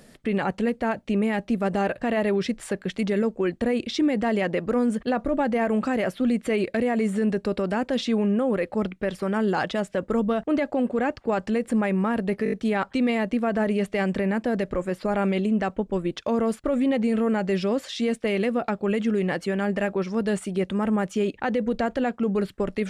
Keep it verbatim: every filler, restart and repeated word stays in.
Prin atleta Timea Tivadar, care a reușit să câștige locul trei și medalia de bronz la proba de aruncare a suliței, realizând totodată și un nou record personal la această probă, unde a concurat cu atleți mai mari decât ea. Timea Tivadar este antrenată de profesoara Melinda Popovici Oros, provine din Rona de Jos și este elevă a Colegiului Național Dragoș Vodă Sighet Marmației. A debutat la clubul sportiv